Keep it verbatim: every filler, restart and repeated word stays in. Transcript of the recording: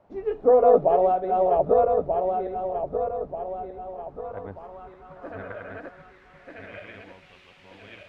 Did you just throw another bottle at me? I'll throw another bottle at me. I'll throw another bottle at me. I'll throw another bottle at me.